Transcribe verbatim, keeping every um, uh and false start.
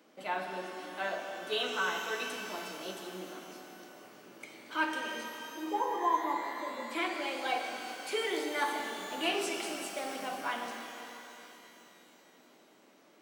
Cavs with a uh, game high thirty-two points and eighteen rebounds. Hockey news. The Tampa Bay Lightning, two to nothing. In Game Six of the Stanley Cup Finals.